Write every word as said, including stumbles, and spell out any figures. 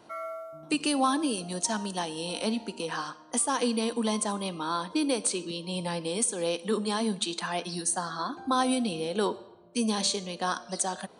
ပီကေဝါနေမျိုးချမိလိုက်ရင်အဲ့ဒီပီကေဟာအစာအိမ်နဲ့ဦးလန်းကျောင်းထဲမှာနှစ်နဲ့ချီပြီးနေနိုင်တယ်ဆိုတဲ့လူအများယုံကြည်ထားတဲ့အယူအဆဟာမှားယွင်းနေတယ်လို့ပညာရှင်တွေကမကြာခဏ